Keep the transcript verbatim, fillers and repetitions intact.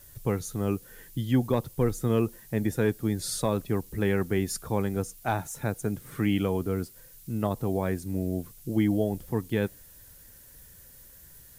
personal. You got personal and decided to insult your player base, calling us asshats and freeloaders. Not a wise move. We won't forget.